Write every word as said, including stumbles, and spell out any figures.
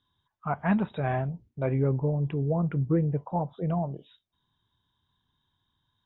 I understand that you are going to want to bring the cops in on this.